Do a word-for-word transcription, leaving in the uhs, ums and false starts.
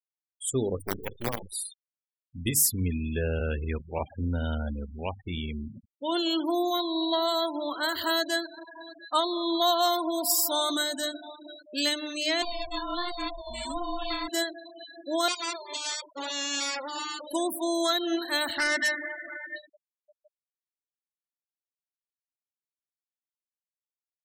سورة الإخلاص. بسم الله الرحمن الرحيم. قل هو الله أحد الله الصمد لم يلد ولم يولد ولم يكن له كفوا أحد.